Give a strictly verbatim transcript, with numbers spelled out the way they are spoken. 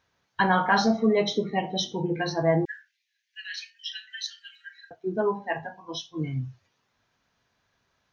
En el cas de fullets d'ofertes públiques a venda, la base imposable és el valor efectiu de l'oferta corresponent.